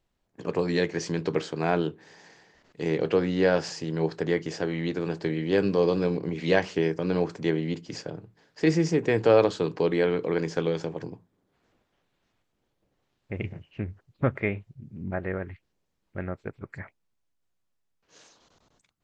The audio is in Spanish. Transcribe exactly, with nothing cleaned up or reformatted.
otro día el crecimiento personal, eh, otro día si me gustaría quizá vivir donde estoy viviendo, dónde mis viajes, dónde me gustaría vivir quizá. Sí, sí, sí, tienes toda la razón, podría organizarlo de esa forma. Ok, ok, vale, vale. Bueno, te toca.